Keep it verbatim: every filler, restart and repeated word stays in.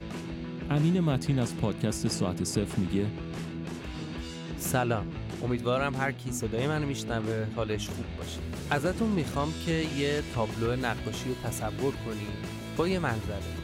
امین متین از پادکست ساعت صفر میگه سلام، امیدوارم هر کی صدای منو میشنوه حالش خوب باشه. ازتون میخوام که یه تابلو نقاشی رو تصور کنید با یه منظره.